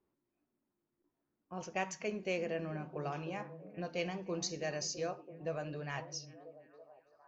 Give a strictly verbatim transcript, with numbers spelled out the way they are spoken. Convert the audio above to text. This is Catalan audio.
Els gats que integren una colònia no tenen consideració d'abandonats.